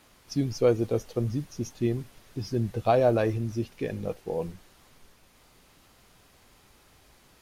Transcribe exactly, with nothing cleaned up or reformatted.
Beziehungsweise das Transitsystem ist in dreierlei Hinsicht geändert worden.